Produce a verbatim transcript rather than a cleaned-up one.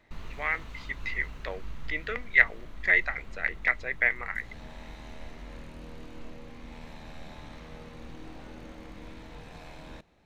灣協調道見到有雞蛋仔格仔餅賣，